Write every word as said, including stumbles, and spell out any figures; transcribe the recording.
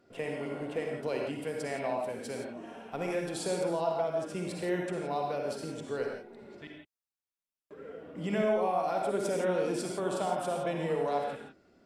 Came, we, we came to play defense and offense, and I think that just says a lot about this team's character and a lot about this team's grit. You know, uh, that's what I said earlier. This is the first time since I've been here where I've